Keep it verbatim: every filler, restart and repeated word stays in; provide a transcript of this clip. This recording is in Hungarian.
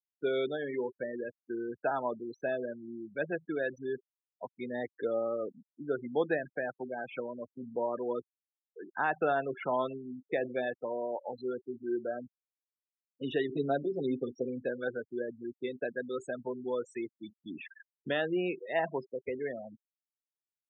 nagyon jól fejlett támadó szellemű vezetőedző, akinek uh, igazi modern felfogása van a futballról, általánosan kedvelt a, az öltözőben, és egyébként már bizonyított szerintem vezetőedzőként, tehát ebből a szempontból szép pikk is. Mellé elhoztak egy olyan